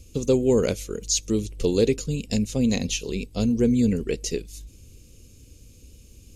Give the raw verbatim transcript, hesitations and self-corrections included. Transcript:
of the war efforts proved politically and financially unremunerative.